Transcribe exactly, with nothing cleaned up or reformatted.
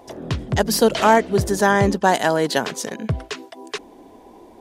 Episode art was designed by L A Johnson.